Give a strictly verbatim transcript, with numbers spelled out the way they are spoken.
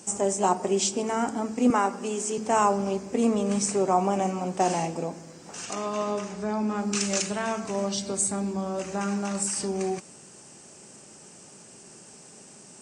Astăzi la Priștina, în prima vizită a unui prim-ministru român în Muntenegru. Uh, veoma mi je drago što sam danas u